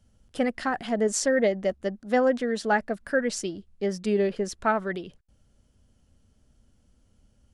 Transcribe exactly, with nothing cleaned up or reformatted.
Kennicott had asserted that the villager's lack of courtesy is due to his poverty.